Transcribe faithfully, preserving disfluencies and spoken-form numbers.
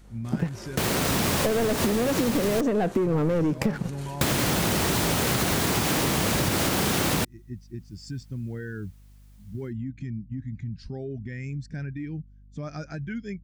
Mindset. Es de los primeros ingenieros en Latinoamérica. It's it's a system where, boy, you can you can control games kind of deal. So I, I do think